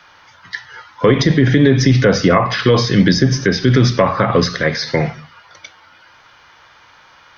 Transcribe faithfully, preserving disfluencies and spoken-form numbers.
Heute befindet sich das Jagdschloss im Besitz des Wittelsbacher Ausgleichsfonds.